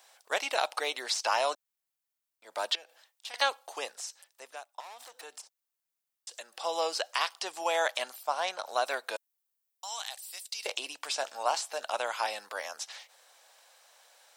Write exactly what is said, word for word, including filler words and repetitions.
Ready to upgrade your style, your budget? Check out Quince. They've got all the goods and polos, activewear, and fine leather goods, all at fifty to eighty percent less than other high-end brands.